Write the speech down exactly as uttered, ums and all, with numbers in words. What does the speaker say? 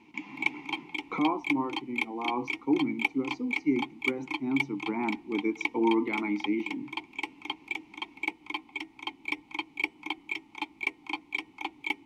Cause marketing allows Komen to associate the breast cancer brand with its organization.